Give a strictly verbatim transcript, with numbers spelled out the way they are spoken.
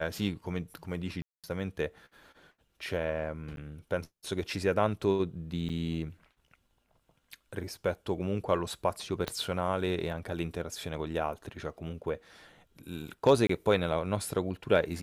eh, sì, come, come dici giustamente, c'è, mh, penso che ci sia tanto di rispetto comunque allo spazio personale e anche all'interazione con gli altri, cioè comunque l- cose che poi nella nostra cultura